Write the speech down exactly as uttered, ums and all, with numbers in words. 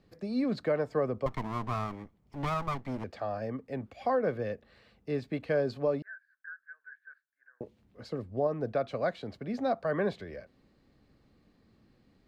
If the E U is going to throw the book at Orban, now might be the time. And part of it is because, well, yes, Geert Wilders just, you know, sort of won the Dutch elections, but he's not prime minister yet.